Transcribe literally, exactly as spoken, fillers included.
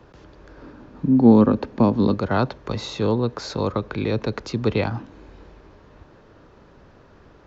город павлоград поселок сорок лет октября